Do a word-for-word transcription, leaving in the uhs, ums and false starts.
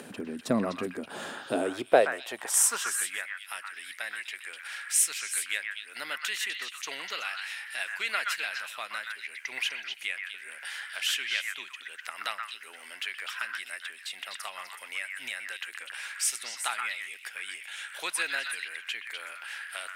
就是降了这个呃一半你这个四十个愿啊，就是一半你这个四十个愿，就是那么这些都总的来呃归纳起来的话呢，就是终身无变，就是呃誓愿度，就是等等，就是我们这个汉地呢就经常早晚口念念的这个四种大愿也可以，或者呢就是这个呃